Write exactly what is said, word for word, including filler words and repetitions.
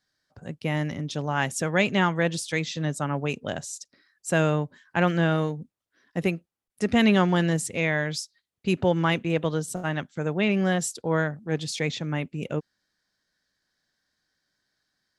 again in July. So right now registration is on a wait list. So I don't know. I think depending on when this airs, people might be able to sign up for the waiting list or registration might be open.